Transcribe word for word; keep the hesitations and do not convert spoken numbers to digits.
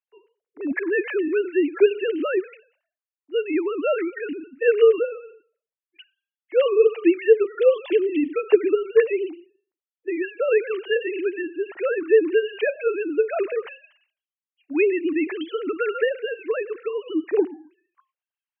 In connection with the Christian life that you and I can never learn. God speaks of God in the particular setting, the historical setting which is described in this chapter in the context. We need to be concerned about that, that's right, of course, and true.